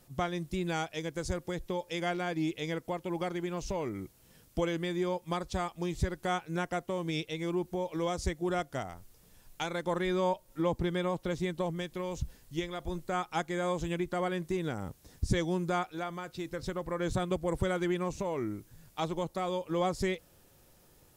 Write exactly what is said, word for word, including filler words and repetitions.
Valentina en el tercer puesto, Egalari en el cuarto lugar, Divino Sol. Por el medio marcha muy cerca Nakatomi, en el grupo lo hace Curaca. Ha recorrido los primeros trescientos metros y en la punta ha quedado Señorita Valentina. Segunda, La Machi, tercero progresando por fuera Divino Sol. A su costado lo hace